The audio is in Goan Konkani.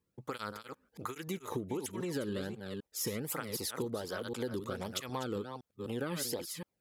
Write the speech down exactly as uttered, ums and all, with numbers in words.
उपरांत गर्दी खूबच उणी जाल्ल्यान सॅन फ्रांसिस्को बाजारांतल्या दुकानांचे मालक निराश जाले.